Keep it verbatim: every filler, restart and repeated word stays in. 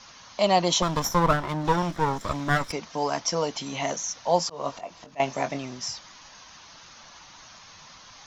In addition, the slowdown in loan growth and market volatility has also affected bank revenues.